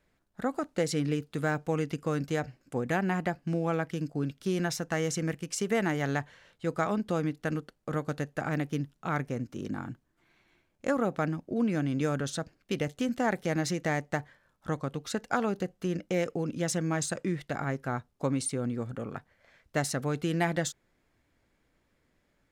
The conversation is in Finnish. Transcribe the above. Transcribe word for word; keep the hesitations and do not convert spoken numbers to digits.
Rokotteisiin liittyvää politikointia voidaan nähdä muuallakin kuin Kiinassa tai esimerkiksi Venäjällä, joka on toimittanut rokotetta ainakin Argentiinaan. Euroopan unionin johdossa pidettiin tärkeänä sitä, että rokotukset aloitettiin E U:n jäsenmaissa yhtä aikaa komission johdolla. Tässä voitiin nähdä